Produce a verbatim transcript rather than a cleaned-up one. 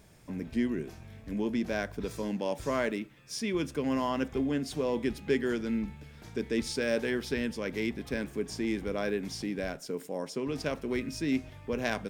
I'm the Guru, and we'll be back for the Phone Ball Friday. See what's going on. If the wind swell gets bigger than that they said, they were saying it's like eight to ten foot seas, but I didn't see that so far. So we'll just have to wait and see what happens.